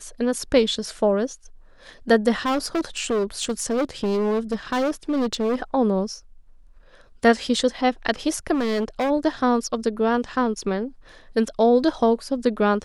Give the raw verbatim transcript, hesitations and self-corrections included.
in a spacious forest, that the household troops should salute him with the highest military honors, that he should have at his command all the hounds of the grand huntsman, and all the hawks of the grand